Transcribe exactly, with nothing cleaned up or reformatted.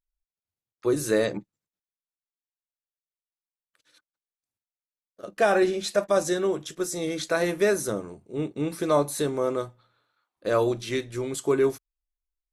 Pois é. Cara, a gente tá fazendo, tipo assim, a gente tá revezando. Um, um final de semana é o dia de um escolher o.